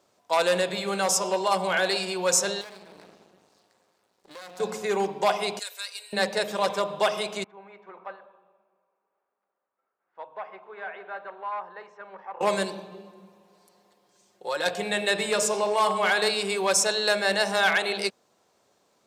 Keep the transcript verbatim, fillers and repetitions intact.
قال نبينا صلى الله عليه وسلم: لا تكثروا الضحك فإن كثرة الضحك تميت القلب. فالضحك يا عباد الله ليس محرما، ولكن النبي صلى الله عليه وسلم نهى عن الإكثار